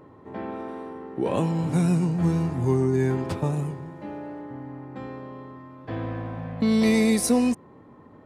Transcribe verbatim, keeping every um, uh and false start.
忘了问我脸庞，你总